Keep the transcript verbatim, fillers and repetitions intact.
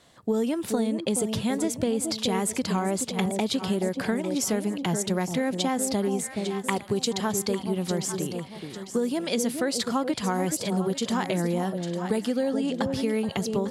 William Flynn is a Kansas-based jazz guitarist and educator currently serving as Director of Jazz Studies at Wichita State University. William is a first-call guitarist in the Wichita area, regularly appearing as both